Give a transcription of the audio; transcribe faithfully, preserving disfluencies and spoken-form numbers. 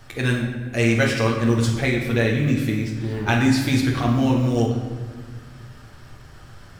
in an, a restaurant in order to pay for their uni fees, mm. and these fees become more and more